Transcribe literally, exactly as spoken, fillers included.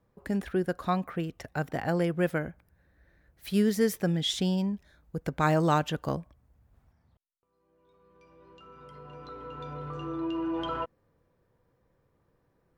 broken through the concrete of the L A River, fuses the machine with the biological.